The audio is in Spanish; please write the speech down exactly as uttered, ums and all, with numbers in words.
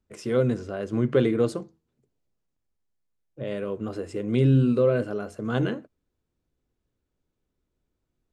acciones, o sea, es muy peligroso, pero no sé, cien mil dólares a la semana,